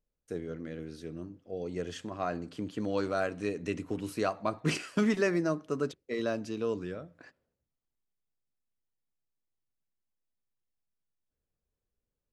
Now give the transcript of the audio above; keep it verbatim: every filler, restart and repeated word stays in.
Seviyorum Eurovision'un. O yarışma halini kim kime oy verdi dedikodusu yapmak bile, bile bir noktada çok eğlenceli oluyor.